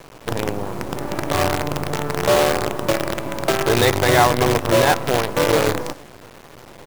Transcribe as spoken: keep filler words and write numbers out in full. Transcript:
Hang on. The next thing I remember from that point was